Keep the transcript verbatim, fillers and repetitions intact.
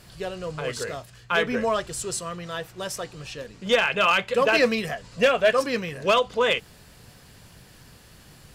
You got to know more stuff. It'll be more like a Swiss Army knife, less like a machete. Yeah, no, I don't be a meathead. No, that's don't be a meathead. Well played.